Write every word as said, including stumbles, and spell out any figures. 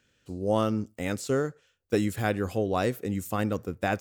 one answer that you've had your whole life, and you find out that that's